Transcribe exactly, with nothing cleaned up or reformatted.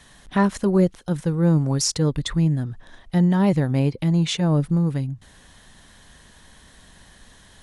Half the width of the room was still between them, and neither made any show of moving.